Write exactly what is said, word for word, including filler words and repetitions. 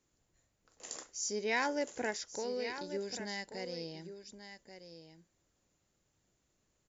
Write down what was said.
сериалы про школы южная корея